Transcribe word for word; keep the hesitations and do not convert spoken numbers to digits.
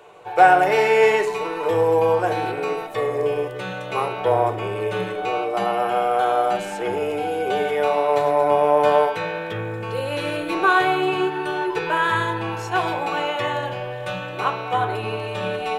Valleys low and fair, Mount Bonnie Lassie. Do you mind the band so well, Mount Bonnie